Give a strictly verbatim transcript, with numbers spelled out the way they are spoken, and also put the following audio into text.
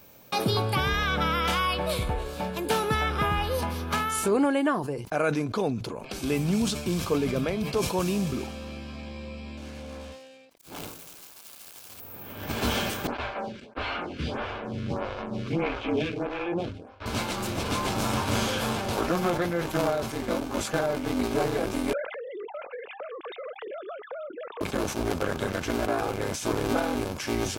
Sono le nove. Radio Incontro, le news in collegamento con In Blu. Buongiorno ben ritrovati da uno scambio di migliaia di sulle brette generale, Soleimani ucciso